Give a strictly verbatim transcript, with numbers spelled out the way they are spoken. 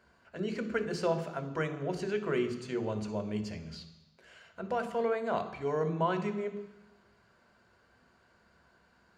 And you can print this off and bring what is agreed to your one-to-one meetings. And by following up, you're reminding the